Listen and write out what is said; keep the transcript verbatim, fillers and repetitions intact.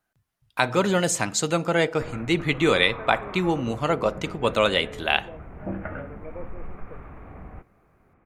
ଆଗରୁ ଜଣେ ସାଂସଦଙ୍କର ଏକ ହିନ୍ଦୀ ଭିଡିଓରେ ପାଟି ଓ ମୁହଁର ଗତିକୁ ବଦଳାଯାଇଥିଲା ।